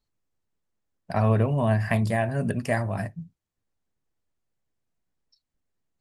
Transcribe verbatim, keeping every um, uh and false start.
Ờ đúng rồi, hàng cha nó đỉnh cao vậy.